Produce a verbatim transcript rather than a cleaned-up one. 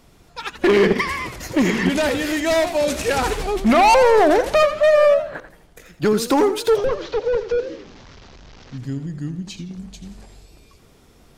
You're not hitting off, oh god! Oh, no! What the fuck? Yo, storm, storm, storm! We go, we go, we chill, we chill.